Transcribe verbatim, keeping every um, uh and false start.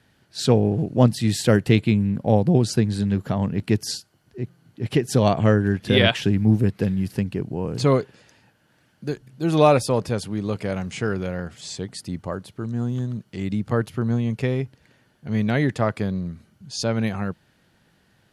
So once you start taking all those things into account, it gets it, it gets a lot harder to yeah. actually move it than you think it would. So there, there's a lot of soil tests we look at, I'm sure, that are sixty parts per million, eighty parts per million K. I mean, now you're talking seven, eight hundred.